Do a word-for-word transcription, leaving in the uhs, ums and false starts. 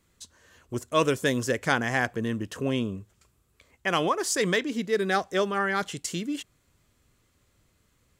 with other things that kind of happen in between. And I want to say maybe he did an El, El Mariachi T V show.